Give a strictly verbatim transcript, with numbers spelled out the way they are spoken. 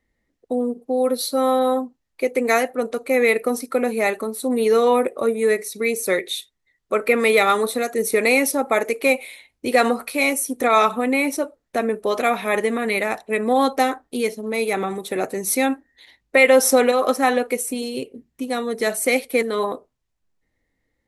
Un curso que tenga de pronto que ver con psicología del consumidor o U X Research, porque me llama mucho la atención eso. Aparte que, digamos que si trabajo en eso, también puedo trabajar de manera remota y eso me llama mucho la atención. Pero solo, o sea, lo que sí, digamos, ya sé es que no.